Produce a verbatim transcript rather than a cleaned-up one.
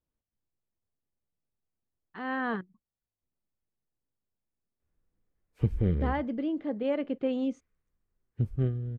Ah, tá de brincadeira que tem isso.